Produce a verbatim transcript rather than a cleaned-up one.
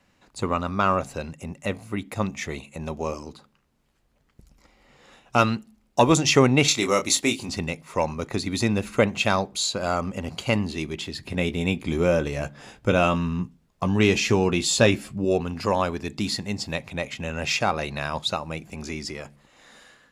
to run a marathon in every country in the world. Um, I wasn't sure initially where I'd be speaking to Nick from because he was in the French Alps um, in a Kenzie, which is a Canadian igloo earlier, but um, I'm reassured he's safe, warm and dry with a decent internet connection in a chalet now, so that'll make things easier.